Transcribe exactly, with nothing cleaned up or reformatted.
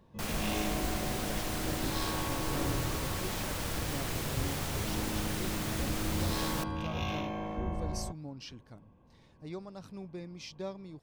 והיישומון של כאן. היום אנחנו במשדר מיוחד